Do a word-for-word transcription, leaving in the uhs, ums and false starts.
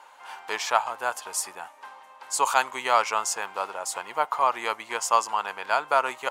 به شهادت رسیدند. سخنگوی آژانس امداد رسانی و کاریابی سازمان ملل برای